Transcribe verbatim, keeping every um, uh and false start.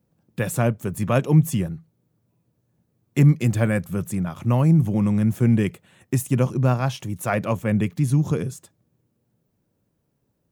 Deshalb wird sie bald umziehen. Im Internet wird sie nach neuen Wohnungen fündig, ist jedoch überrascht, wie zeitaufwendig die Suche ist.